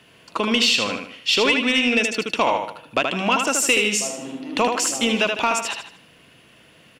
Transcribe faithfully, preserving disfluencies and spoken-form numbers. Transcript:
Commission showing willingness to talk, but Master says talks in the past